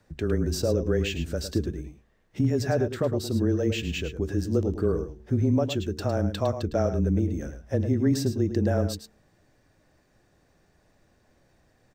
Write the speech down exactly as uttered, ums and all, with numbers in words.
during the celebration festivity. He has had a troublesome relationship with his little girl, who he much of the time talked about in the media, and he recently denounced